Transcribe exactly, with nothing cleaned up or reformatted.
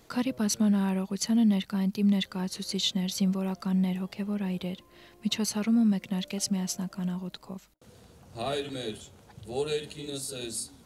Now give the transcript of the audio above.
Քարի բացման արարողությանը ներկա են թիմ ներկայացուցիչներ, զինվորականներ, հոգևոր այրեր։ Միջոցառումը մեկնարկեց միասնական աղոթքով։ Հայր մեր, որ երկինս ես,